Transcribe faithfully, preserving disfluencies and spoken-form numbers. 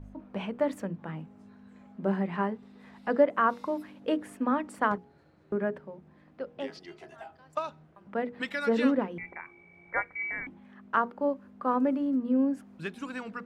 वो बेहतर सुन पाएं। बहरहाल अगर आपको एक स्मार्ट साथ ज़रूरत हो तो एच डी पर ज़रूर आइएगा। आपको कॉमेडी न्यूज़